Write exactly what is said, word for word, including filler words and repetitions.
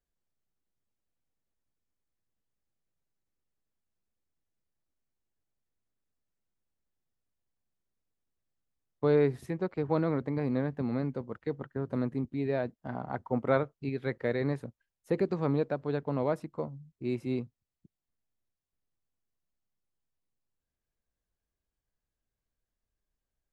Pues siento que es bueno que no tengas dinero en este momento. ¿Por qué? Porque eso también te impide a, a- a comprar y recaer en eso. Sé que tu familia te apoya con lo básico y sí,